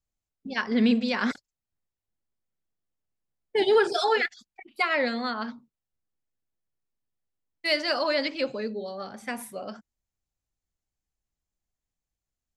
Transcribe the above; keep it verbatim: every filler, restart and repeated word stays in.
呀，人民币啊。对，如果是欧元，太吓人了。对，这个欧元就可以回国了，吓死了。